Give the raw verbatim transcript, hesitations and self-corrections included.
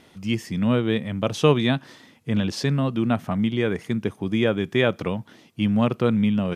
diecinueve en Varsovia, en el seno de una familia de gente judía de teatro y muerto en mil novecientos